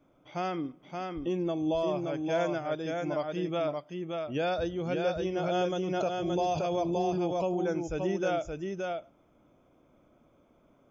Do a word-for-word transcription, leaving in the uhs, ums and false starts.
حام حام إن الله, إن الله كان عليكم رقيبا, رقيبا يا أيها يا الذين آمنوا اتقوا الله وقولوا قولا سديدا